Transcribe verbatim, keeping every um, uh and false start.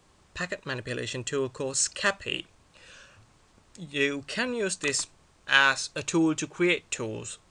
packet manipulation tool called Scapy. You can use this as a tool to create tools